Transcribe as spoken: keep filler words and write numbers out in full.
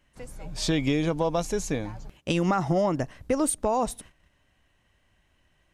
Cheguei, já vou abastecer. Em uma ronda pelos postos